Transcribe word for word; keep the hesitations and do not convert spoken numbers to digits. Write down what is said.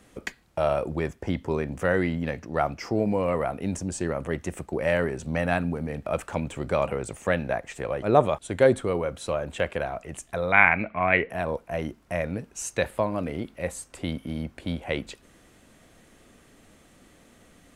uh, with people in very, you know, around trauma, around intimacy, around very difficult areas, men and women. I've come to regard her as a friend, actually. Like, I love her. So go to her website and check it out. It's Ilan, I L A N, Stephani, S T E P H